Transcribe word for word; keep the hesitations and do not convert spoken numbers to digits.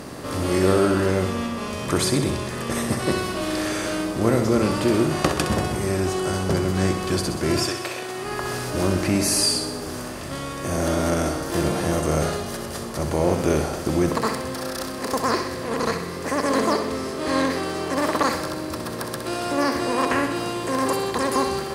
We are uh, proceeding. What I'm going to do is I'm going to make just a basic one piece. Uh, it'll have a, a ball the, the width.